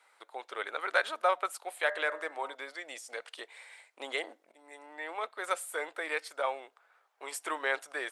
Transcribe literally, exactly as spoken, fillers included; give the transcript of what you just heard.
do controle. Na verdade, já dava pra desconfiar que ele era um demônio desde o início, né? Porque ninguém, nenhuma coisa santa iria te dar um, um instrumento desse.